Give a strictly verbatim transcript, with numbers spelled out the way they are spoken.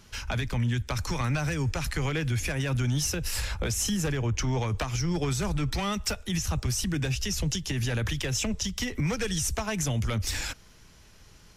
avec en milieu de parcours un arrêt au parc relais de Ferrières-de-Nice. six allers-retours par jour aux heures de pointe. Il sera possible d'acheter son ticket via l'application Ticket Modalis par exemple.